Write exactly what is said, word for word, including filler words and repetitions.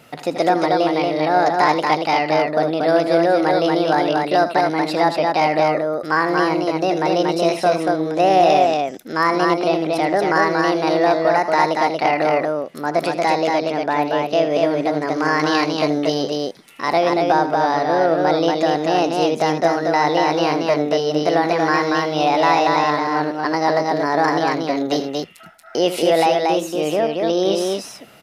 పరిస్థితిలో మళ్ళీ మెడలో తాళి కట్టాడు. కొన్ని రోజులు మళ్ళీని వాళ్ళ ఇంట్లో పని మనిషిగా పెట్టాడు. మాలిని అంటుంది మళ్ళీని చేసుకోకముందే మాలిని ప్రేమించాడు. మాలిని మెడలో కూడా తాళి కట్టాడు. మొదటి తాళి కట్టిన భార్యకే విలువ ఉంటుందమ్మా అని అంటుంది. అరవింద్ బాబు గారు మళ్ళీతోనే జీవితంతో ఉండాలి అని అంటుంది. ఇందులోనే మాలిని మీరు ఎలా ఎలా అనగలుగుతున్నారు అని అంటుంది. If you like this video please